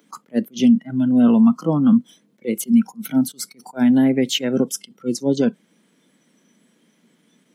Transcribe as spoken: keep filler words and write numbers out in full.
predvođen Emmanuelom Macronom, predsjednikom Francuske koja je najveći evropski proizvođač